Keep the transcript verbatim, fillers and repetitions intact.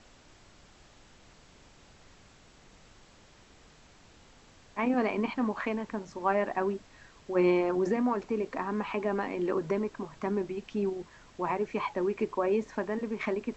ايوه، لان احنا مخنا كان صغير قوي. و- وزي ما قلت لك، اهم حاجه ما اللي قدامك مهتم بيكي و- وعارف يحتويكي كويس، فده اللي بيخليكي